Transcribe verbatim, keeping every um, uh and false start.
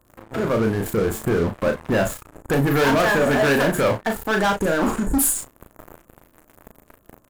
I have other news stories too, but yes. Thank you very much. That was a great I, intro. I forgot the other ones.